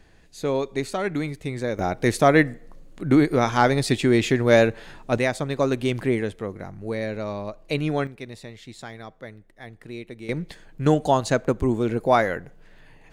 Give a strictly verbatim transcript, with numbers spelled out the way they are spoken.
So they've started doing things like that. They've started doing uh, having a situation where uh, they have something called the Game Creators Program, where uh, anyone can essentially sign up and, and create a game. No concept approval required.